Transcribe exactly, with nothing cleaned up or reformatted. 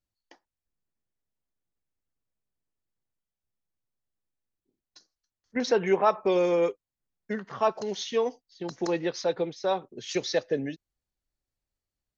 Plus à du rap euh, ultra conscient, si on pourrait dire ça comme ça, sur certaines musiques.